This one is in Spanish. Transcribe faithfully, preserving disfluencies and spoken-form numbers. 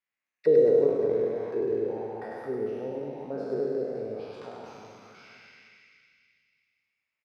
Es de vuelta del capitalismo más grande en los Estados Unidos.